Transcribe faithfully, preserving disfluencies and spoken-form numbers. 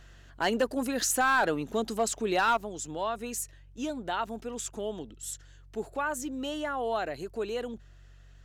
Ainda conversaram enquanto vasculhavam os móveis e andavam pelos cômodos. Por quase meia hora recolheram